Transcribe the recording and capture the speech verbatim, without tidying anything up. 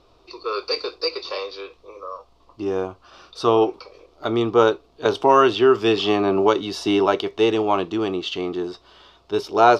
Could, they could they could change it, you know. Yeah. So, okay. I mean, but as far as your vision and what you see, like if they didn't want to do any changes, this last